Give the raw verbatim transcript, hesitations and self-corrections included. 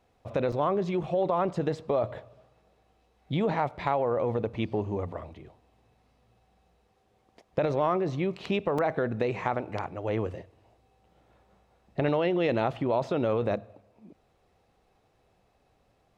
that as long as you hold on to this book, you have power over the people who have wronged you. That as long as you keep a record, they haven't gotten away with it. And annoyingly enough, you also know that